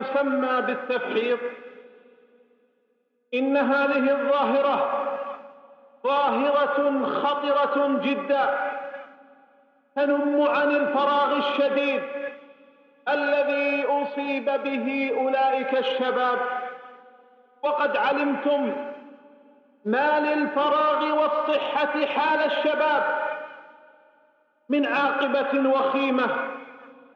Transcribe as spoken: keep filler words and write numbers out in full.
يسمى بالتفحيط إن هذه الظاهرة ظاهرة خطرة جدا تنم عن الفراغ الشديد الذي أصيب به أولئك الشباب. وقد علمتم ما للفراغ والصحة حال الشباب من عاقبة وخيمة